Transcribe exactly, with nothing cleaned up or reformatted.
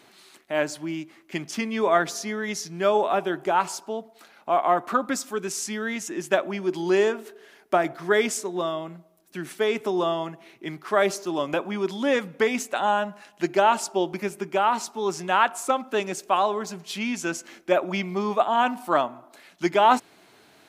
as we continue our series, No Other Gospel. Our, our purpose for this series is that we would live by grace alone, through faith alone, in Christ alone. That we would live based on the gospel, because the gospel is not something as followers of Jesus that we move on from. The gospel